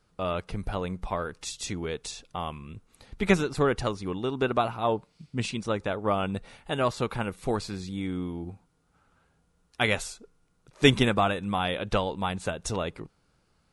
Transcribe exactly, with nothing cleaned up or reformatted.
uh, compelling part to it, um, because it sort of tells you a little bit about how machines like that run, and also kind of forces you, I guess, thinking about it in my adult mindset to like